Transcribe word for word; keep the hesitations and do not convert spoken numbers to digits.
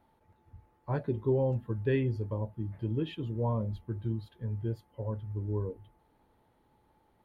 I could go on for days about the delicious wines produced in this part of the world.